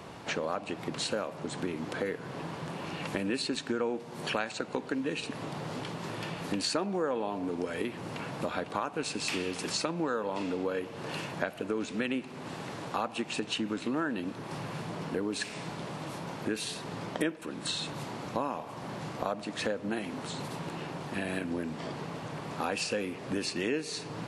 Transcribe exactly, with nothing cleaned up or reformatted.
The object itself was being paired. And this is good old classical conditioning. And somewhere along the way, the hypothesis is that somewhere along the way, after those many objects that she was learning, there was this inference, ah, objects have names. And when I say this is